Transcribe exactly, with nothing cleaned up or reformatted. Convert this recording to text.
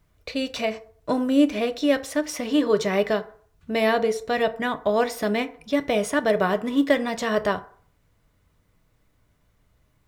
ठीक है, उम्मीद है कि अब सब सही हो जाएगा। मैं अब इस पर अपना और समय या पैसा बर्बाद नहीं करना चाहता।